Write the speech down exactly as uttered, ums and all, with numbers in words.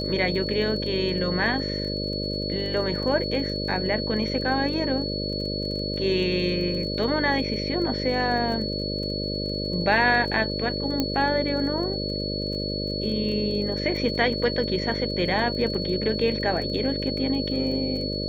Mira, yo creo que lo más, lo mejor es hablar con ese caballero que toma una decisión, o sea, va a actuar como un padre o no, y no sé si está dispuesto quizás a hacer terapia, porque yo creo que es el caballero el que tiene que